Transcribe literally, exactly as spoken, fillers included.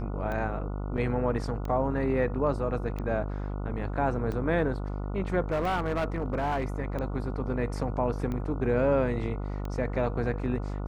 a, meu irmão mora em São Paulo, né? E é duas horas daqui da, da minha casa, mais ou menos. A gente vai pra lá, mas lá tem o Brás, tem aquela coisa toda, né? De São Paulo ser muito grande, ser aquela coisa, aquele,